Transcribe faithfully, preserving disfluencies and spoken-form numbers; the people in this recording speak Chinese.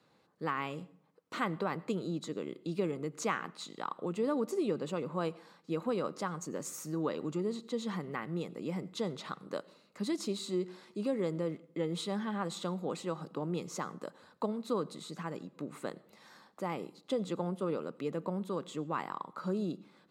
来判断定义这个人一个人的价值啊。我觉得我自己有的时候也会也会有这样子的思维，我觉得这是很难免的，也很正常的。可是其实一个人的人生和他的生活是有很多面向的，工作只是他的一部分。在正职工作有了别的工作之外啊，可以